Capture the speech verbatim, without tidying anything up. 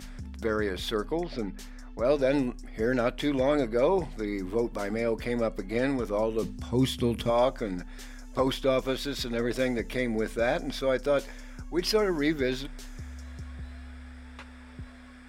various circles. And well, then here not too long ago, the vote by mail came up again with all the postal talk and post offices and everything that came with that. And so I thought we'd sort of revisit